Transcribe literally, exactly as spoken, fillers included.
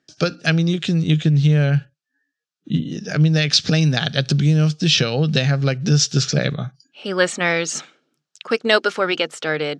But I mean, you can you can hear. I mean, they explain that at the beginning of the show. They have like this disclaimer. Hey, listeners. Quick note before we get started.